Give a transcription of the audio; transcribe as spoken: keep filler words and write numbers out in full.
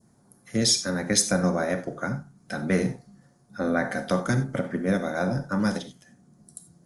És en aquesta nova època, també, en la que toquen per primera vegada a Madrid.